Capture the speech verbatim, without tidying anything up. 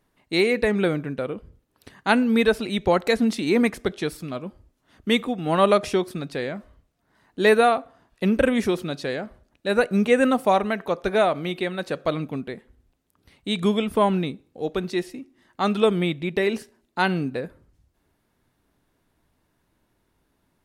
ఏ ఏ టైంలో వింటుంటారు? అండ్ మీరు అసలు ఈ పాడ్కాస్ట్ నుంచి ఏం ఎక్స్పెక్ట్ చేస్తున్నారు? మీకు మోనోలాగ్ షోస్ నచ్చాయా, లేదా ఇంటర్వ్యూ షోస్ నచ్చాయా, లేదా ఇంకేదైనా ఫార్మాట్ కొత్తగా మీకేమైనా చెప్పాలనుకుంటే ఈ గూగుల్ ఫామ్ని ఓపెన్ చేసి అందులో మీ డీటెయిల్స్ అండ్